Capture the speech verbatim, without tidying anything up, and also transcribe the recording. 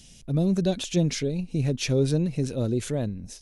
Among the Dutch gentry he had chosen his early friends.